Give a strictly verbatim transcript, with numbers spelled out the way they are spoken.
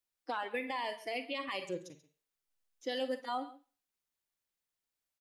Carbon dioxide या hydrogen? चलो बताओ।